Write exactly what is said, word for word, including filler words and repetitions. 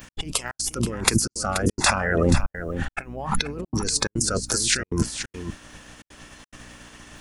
He cast the blankets aside entirely and walked a little distance up the stream.